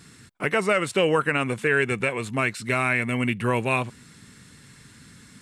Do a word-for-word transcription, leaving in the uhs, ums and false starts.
I guess I was still working on the theory that that was Mike's guy, and then when he drove off,